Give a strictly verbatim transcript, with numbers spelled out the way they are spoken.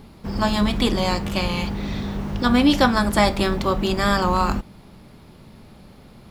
เรายังไม่ติดเลยอะแกเราไม่มีกำลังใจเตรียมตัวปีหน้าแล้วอะ